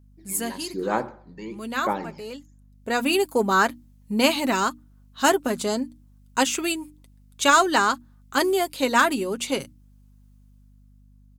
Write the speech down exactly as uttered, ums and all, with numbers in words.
ઝહીર ખાન, મુનાફ પટેલ, પ્રવીણ કુમાર, નેહરા, હરભજન, અશ્વિન ચાવલા અન્ય ખેલાડીઓ છે.